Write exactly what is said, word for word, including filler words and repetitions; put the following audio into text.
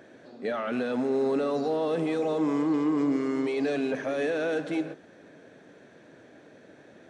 يعلمون ظاهرا من الحياة